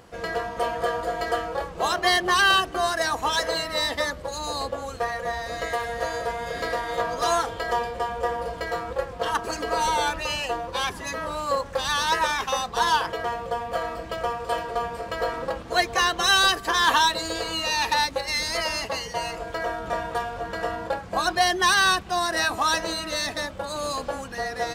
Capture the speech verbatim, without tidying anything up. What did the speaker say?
হবে না করে হরি রে কবুল রে আপন ঘরে আসে গো কাবা ওই কাবা হারিয়ে গেলে হবে না তোরে হরি রে কবুল রে